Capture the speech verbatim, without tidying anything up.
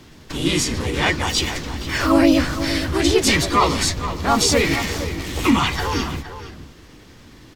Easy, lady, I got you. Who are you? What are you doing? Name's Carlos. I'm saving you. Come on.